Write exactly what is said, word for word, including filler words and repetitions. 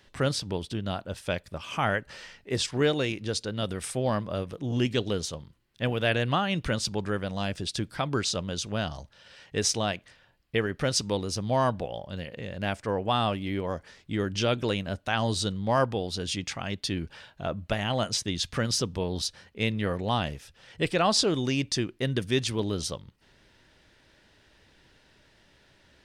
principles do not affect the heart. It's really just another form of legalism. And with that in mind, principle-driven life is too cumbersome as well. It's like every principle is a marble, and, and after a while, you are you're juggling a thousand marbles as you try to uh, balance these principles in your life. It can also lead to individualism.